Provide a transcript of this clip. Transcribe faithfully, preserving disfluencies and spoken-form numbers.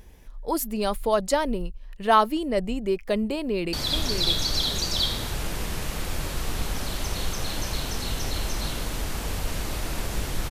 ਉਸ ਦੀਆਂ ਫੌਜਾਂ ਨੇ ਰਾਵੀ ਨਦੀ ਦੇ ਕੰਢੇ ਨੇੜੇ